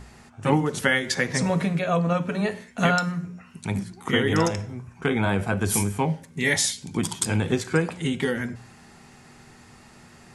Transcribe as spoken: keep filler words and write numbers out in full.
Oh, it's very exciting. Someone can get home and opening it. Yep. Um, Craig, and I, Craig and I have had this one before. Yes. Which, and it is Craig? Eager and...